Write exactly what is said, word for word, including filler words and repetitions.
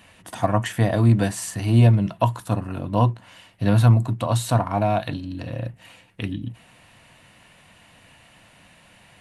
تتحركش فيها قوي، بس هي من اكتر الرياضات اللي مثلا ممكن تأثر على ال